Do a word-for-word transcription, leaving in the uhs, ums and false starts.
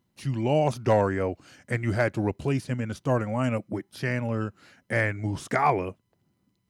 you lost Dario and you had to replace him in the starting lineup with Chandler and Muscala,